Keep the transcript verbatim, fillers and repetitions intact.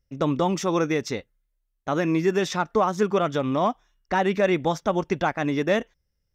একদম ধ্বংস করে দিয়েছে। তাদের নিজেদের স্বার্থ হাসিল করার জন্য কারি কারি বস্তাভর্তি টাকা নিজেদের